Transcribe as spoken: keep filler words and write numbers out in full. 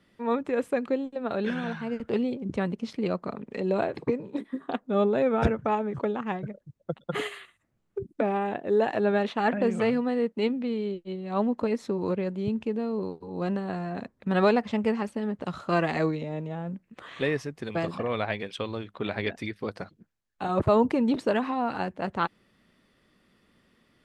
مامتي اصلا كل ما اقول لها على حاجه تقولي انت ما عندكيش لياقه، اللي هو فين؟ انا والله بعرف اعمل كل حاجه. فلا انا مش عارفه ازاي ايوه. هما الاتنين بيعوموا كويس ورياضيين كده و... وانا ما انا بقول لك عشان كده حاسه اني متاخره قوي يعني عن لا يا ستي، لا متأخرة فلا. ولا حاجة، ان شاء الله كل حاجة بتيجي في وقتها. أو فممكن دي بصراحه أت... أتعلم